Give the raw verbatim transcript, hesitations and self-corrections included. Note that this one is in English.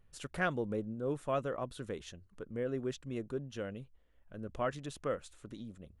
Mister Campbell made no farther observation, but merely wished me a good journey, and the party dispersed for the evening.